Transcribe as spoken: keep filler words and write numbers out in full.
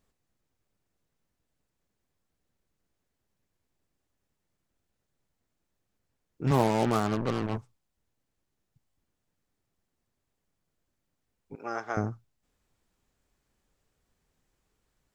No, mano, pero no. Ajá.